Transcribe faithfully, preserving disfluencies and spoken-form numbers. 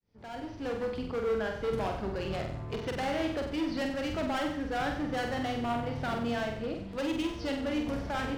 पैंतालीस लोगों की कोरोना से मौत हो गई है। इससे पहले इकतीस जनवरी को बाईस हजार से ज्यादा नए मामले सामने आए थे। वहीं बीस जनवरी को साढ़े